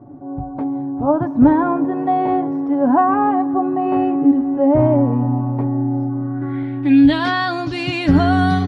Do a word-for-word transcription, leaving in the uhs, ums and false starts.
For this mountain is too high for me to face, and I'll be home.